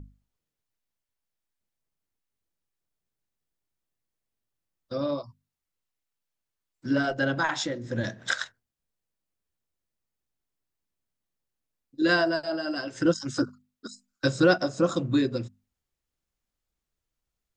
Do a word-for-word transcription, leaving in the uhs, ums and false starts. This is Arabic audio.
اه، لا ده انا بعشق الفراخ. لا لا لا لا، الفراخ الفراخ الفراخ الفراخ البيضة.